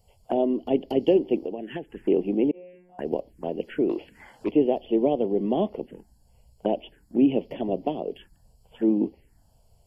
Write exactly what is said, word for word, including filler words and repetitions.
Um, I, I don't think that one has to feel humiliated by, what, by the truth. It is actually rather remarkable that we have come about through